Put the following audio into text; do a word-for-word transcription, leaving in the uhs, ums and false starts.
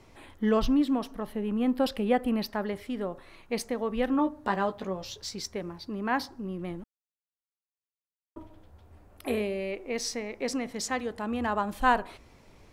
los mismos procedimientos que ya tiene establecido este Gobierno para otros sistemas, ni más ni menos. Eh, es, es necesario también avanzar